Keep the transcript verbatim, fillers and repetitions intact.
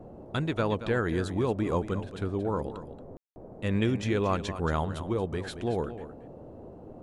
Undeveloped areas will be opened to the world, and new geologic realms will be explored.